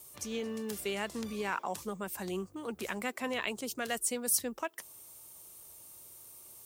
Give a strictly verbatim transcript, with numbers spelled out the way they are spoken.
Den werden wir auch nochmal verlinken. Und Bianca kann ja eigentlich mal erzählen, was für ein Podcast